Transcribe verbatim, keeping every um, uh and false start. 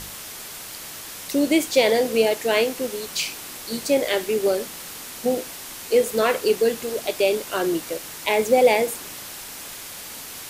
Through this channel, we are trying to reach each and everyone who is not able to attend our meetup, as well as